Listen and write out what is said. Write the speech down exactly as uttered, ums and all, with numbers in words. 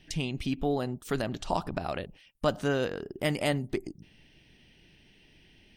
entertain people and for them to talk about it. But the and and